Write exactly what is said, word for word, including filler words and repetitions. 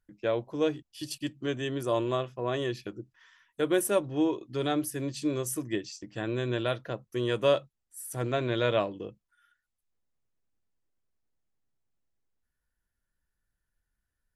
Ya okula hiç gitmediğimiz anlar falan yaşadık. Ya mesela bu dönem senin için nasıl geçti? Kendine neler kattın ya da senden neler aldı?